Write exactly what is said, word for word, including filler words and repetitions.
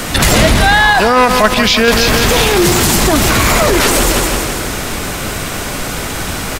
Yeah, fuck your shit.